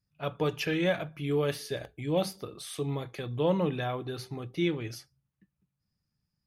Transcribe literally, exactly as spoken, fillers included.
Apačioje apjuosę juosta su makedonų liaudies motyvais.